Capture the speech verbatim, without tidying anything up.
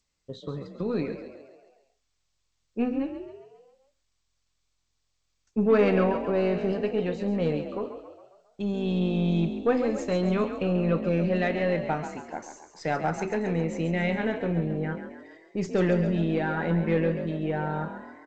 de sus estudios. Ujú. Bueno, eh, fíjate que yo soy médico y pues enseño en lo que es el área de básicas. O sea, básicas de medicina es anatomía, histología, embriología,